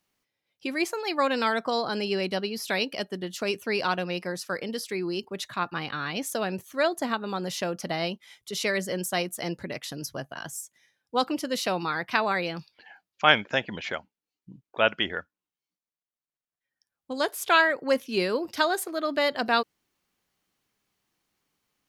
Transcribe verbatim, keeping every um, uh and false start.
He recently wrote an article on the U A W strike at the Detroit three Automakers for Industry Week, which caught my eye, so I'm thrilled to have him on the show today to share his insights and predictions with us. Welcome to the show, Mark. How are you? Fine. Thank you, Michelle. Glad to be here. Well, let's start with you. Tell us a little bit about